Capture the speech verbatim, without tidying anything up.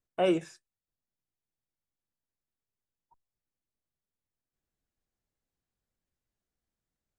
É isso.